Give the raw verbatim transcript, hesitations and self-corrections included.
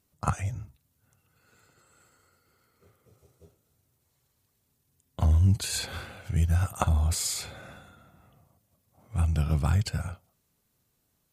ein. Und wieder aus. Wandere weiter